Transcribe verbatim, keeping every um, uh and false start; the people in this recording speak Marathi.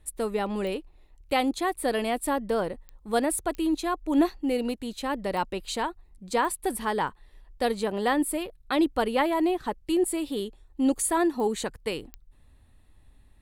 वास्तव्यामुळे त्यांच्या चरण्याचा दर वनस्पतींच्या पुनःनिर्मितीच्या दरापेक्षा जास्त झाला तर जंगलांचे आणि पर्यायाने हत्तींचेही नुकसान होऊ शकते.